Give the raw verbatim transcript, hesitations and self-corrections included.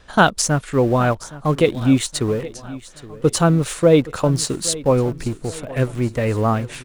Perhaps after a while I'll get used to it, but I'm afraid concerts spoil people for everyday life.